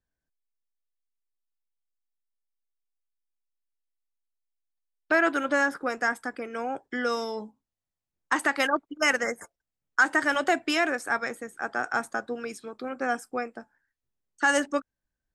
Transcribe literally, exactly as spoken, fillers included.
Pero tú no te das cuenta hasta que no lo, hasta que no pierdes, hasta que no te pierdes a veces hasta, hasta tú mismo, tú no te das cuenta. O sea, después